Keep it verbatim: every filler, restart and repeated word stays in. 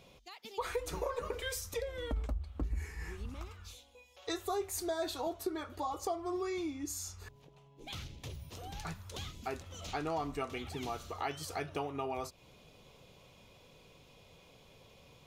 I don't understand. Rematch? It's like Smash Ultimate bots on release. I, I, I know I'm jumping too much, but I just I don't know what else.